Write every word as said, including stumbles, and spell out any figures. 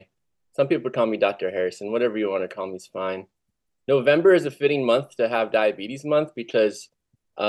Some people call me Doctor Harrison. Whatever you want to call me is fine. November is a fitting month to have Diabetes Month because